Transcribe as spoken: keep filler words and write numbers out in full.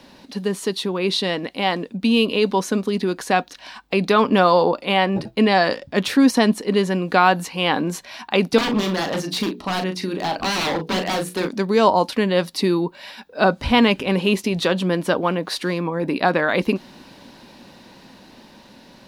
to this situation and being able simply to accept, I don't know, and in a, a true sense, it is in God's hands. I don't mean that as a cheap platitude at all, but as the, the real alternative to uh, panic and hasty judgments at one extreme or the other. I think